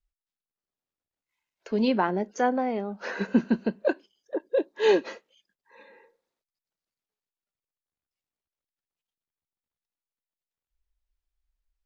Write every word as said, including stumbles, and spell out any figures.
돈이 많았잖아요.